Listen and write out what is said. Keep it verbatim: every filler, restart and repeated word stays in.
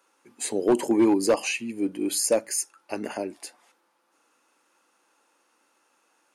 sont retrouvés aux archives de Saxe-Anhalt.